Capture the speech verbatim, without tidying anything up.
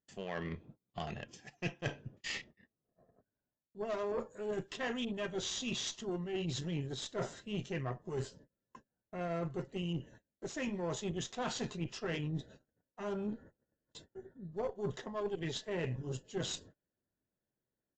form on it. Well, uh, Terry never ceased to amaze me, the stuff he came up with. Uh, but the, the thing was, he was classically trained, and what would come out of his head was just